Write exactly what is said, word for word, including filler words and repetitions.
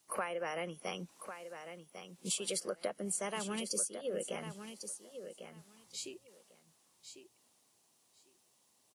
Quiet about anything. Quiet about anything. And she just looked up and said, I wanted to see you again. I wanted to see you again. She... She...